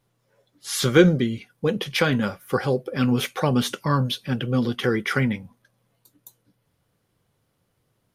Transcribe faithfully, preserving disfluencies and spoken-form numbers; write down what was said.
Savimbi went to China for help and was promised arms and military training.